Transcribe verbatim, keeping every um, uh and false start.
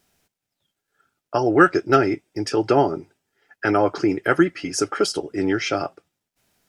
I'll work at night until dawn, and I'll clean every piece of crystal in your shop.